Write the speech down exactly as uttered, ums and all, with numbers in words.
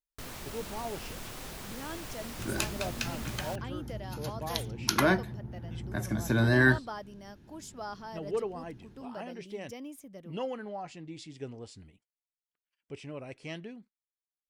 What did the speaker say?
It'll abolish it. Back. That's going to sit in there. Now, what do I do? I understand no one in Washington, D C is going to listen to me. But you know what I can do?